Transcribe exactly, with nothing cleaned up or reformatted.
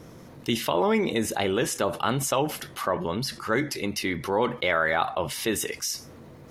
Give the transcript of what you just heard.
The following is a list of unsolved problems grouped into broad area of physics.